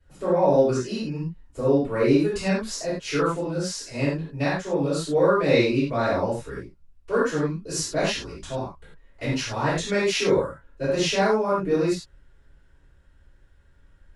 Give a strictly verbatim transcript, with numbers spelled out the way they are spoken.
After all was eaten, though brave attempts at cheerfulness and naturalness were made by all three, Bertram especially talked and tried to make sure that the shadow on Billy's